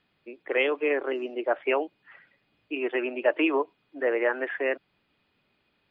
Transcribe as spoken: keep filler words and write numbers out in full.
Y creo que reivindicación y reivindicativo deberían de ser